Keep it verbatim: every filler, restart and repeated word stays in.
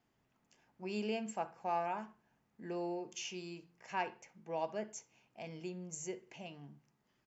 William Farquhar Loh Choo Kiat Robert and Lim Tze Peng